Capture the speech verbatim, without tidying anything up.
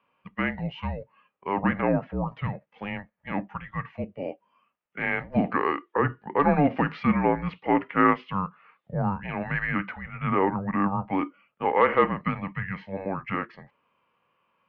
the Bengals, who uh, right now are four and two, playing, you know, pretty good football. And look, I, I I don't know if I've said it on this podcast or or you know maybe I tweeted it out or whatever, but no, I haven't been the biggest Lamar Jackson